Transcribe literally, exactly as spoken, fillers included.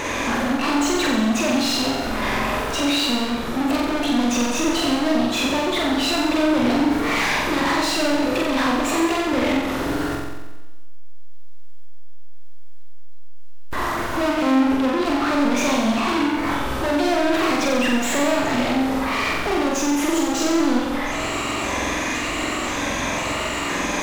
呃，看清楚一件事，就是你在不停的竭尽全力去帮助你身边的人，哪怕是跟你毫不相干的人。那个永远会留下遗憾，我并无法救助所有的人，但我尽自己之力。